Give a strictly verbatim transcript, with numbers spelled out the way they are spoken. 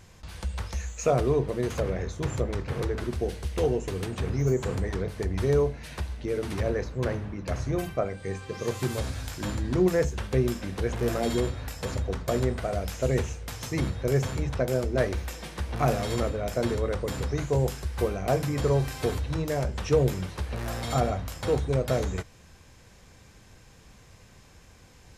Saludos familia, habla Jesús, su administrador del grupo Todo sobre Lucha Libre. Por medio de este video quiero enviarles una invitación para que este próximo lunes veintitrés de mayo nos acompañen para tres, sí, tres Instagram Live a la una de la tarde hora de Puerto Rico con la árbitro Coquina Jones, a las dos de la tarde